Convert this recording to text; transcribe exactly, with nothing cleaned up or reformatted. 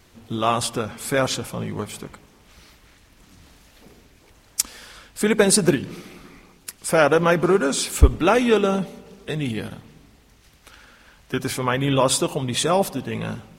laatste verse van die hoofstuk. Filippense drie. Verder, my broeders, verbly julle in die Here. Dit is vir my nie lastig om dieselfde dinge